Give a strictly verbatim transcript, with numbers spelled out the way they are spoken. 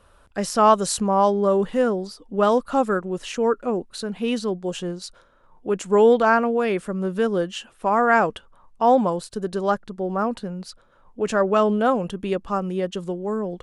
I saw the small, low hills, well covered with short oaks and hazel bushes, which rolled on away from the village, far out, almost to the Delectable Mountains, which are well known to be upon the edge of the world.